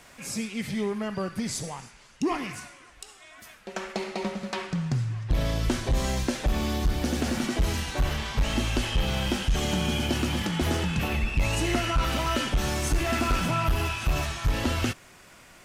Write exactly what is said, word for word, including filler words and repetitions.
See if you remember this one. Run it!